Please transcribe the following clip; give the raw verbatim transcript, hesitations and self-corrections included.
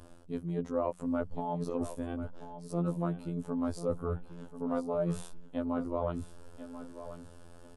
Give me a drop from thy palms, O Finn, son of my king, for my succor, for my life, and my dwelling.